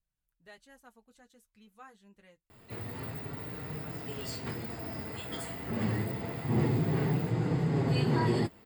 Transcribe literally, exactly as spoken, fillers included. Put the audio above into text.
De aceea s-a făcut și acest clivaj între...